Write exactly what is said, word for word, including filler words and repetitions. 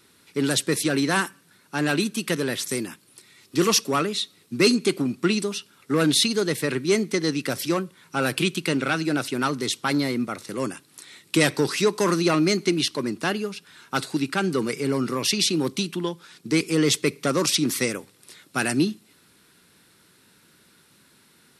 en la especialidad analítica de la escena, de los cuales veinte cumplidos lo han sido de ferviente dedicación a la crítica en Radio Nacional de España en Barcelona, que acogió cordialmente mis comentarios, adjudicándome el honrosísimo título de El Espectador Sincero. Para mí,